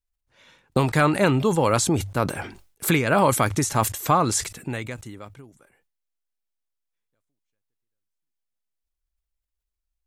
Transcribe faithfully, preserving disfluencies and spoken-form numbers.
De kan ändå vara smittade. Flera har faktiskt haft falskt negativa prover.